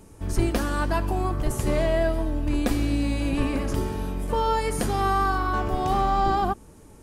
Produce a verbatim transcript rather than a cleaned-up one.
Se nada aconteceu, me diz, foi só amor.